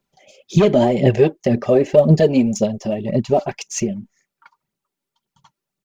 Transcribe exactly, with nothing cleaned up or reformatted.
Hierbei erwirbt der Käufer Unternehmensanteile, etwa Aktien.